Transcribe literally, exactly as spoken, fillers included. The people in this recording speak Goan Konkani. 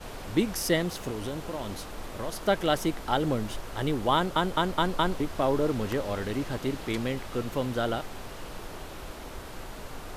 बिग सॅम्स फ्रोझन प्रॉन्स, रोस्ता क्लासिक आमंड्स आनी वन आन आन आन आन मिल्क पावडर म्हजे ऑर्डरी खातीर पेमेंट कन्फर्म जाला?